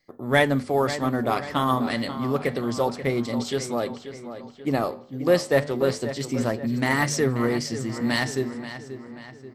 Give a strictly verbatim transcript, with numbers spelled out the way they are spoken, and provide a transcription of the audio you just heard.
random forest runner dot com, and you look at the results page, and it's just like, you know, list after list of just these like massive races, these massive